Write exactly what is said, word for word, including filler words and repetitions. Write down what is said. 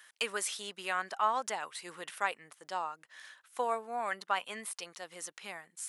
It was he beyond all doubt who had frightened the dog, forewarned by instinct of his appearance.